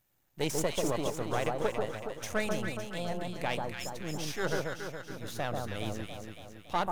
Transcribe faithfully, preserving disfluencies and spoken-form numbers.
They set you up with the right equipment, training, and guidance to ensure that you sound amazing. Pod